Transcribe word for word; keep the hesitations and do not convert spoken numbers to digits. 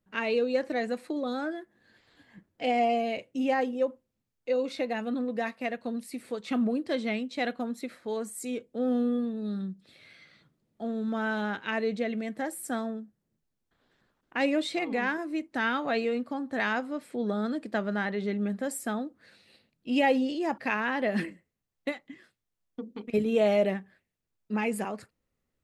Aí eu ia atrás da fulana, é, e aí eu, eu chegava num lugar que era como se fosse, tinha muita gente, era como se fosse um, uma área de alimentação. Aí eu Hum. chegava e tal, aí eu encontrava fulana que estava na área de alimentação, e aí a cara, ele era mais alto